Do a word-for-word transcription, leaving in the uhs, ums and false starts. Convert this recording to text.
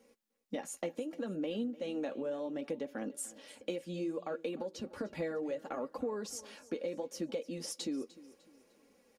Yes, I think the main thing that will make a difference, if you are able to prepare with our course, be able to get used to